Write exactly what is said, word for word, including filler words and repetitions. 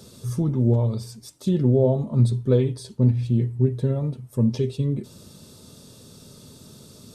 Food was still warm on the plates when he returned from checking.